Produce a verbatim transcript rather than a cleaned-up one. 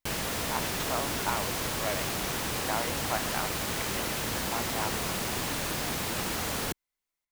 After twelve hours of rowing, Darius finds out he can find out